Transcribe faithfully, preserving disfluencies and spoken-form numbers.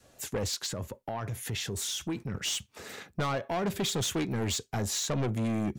risks of artificial sweeteners. Now, artificial sweeteners, as some of you